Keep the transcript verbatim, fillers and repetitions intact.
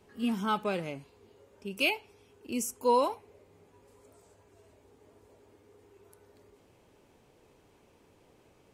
यहां पर है, ठीक है। इसको